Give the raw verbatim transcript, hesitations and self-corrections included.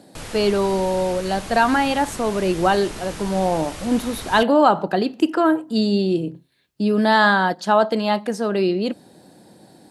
pero la trama era sobre igual, como un, sus- algo apocalíptico y, y una chava tenía que sobrevivir